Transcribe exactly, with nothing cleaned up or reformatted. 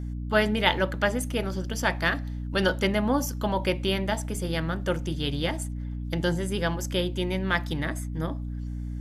Pues mira, lo que pasa es que nosotros acá, bueno, tenemos como que tiendas que se llaman tortillerías, entonces digamos que ahí tienen máquinas, ¿no?